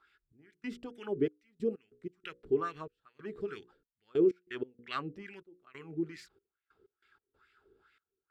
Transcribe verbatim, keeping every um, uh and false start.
নির্দিষ্ট কোনো ব্যক্তির জন্য কিছুটা ফোলা ভাব স্বাভাবিক হলেও বয়স এবং ক্লান্তির মতো কারণগুলি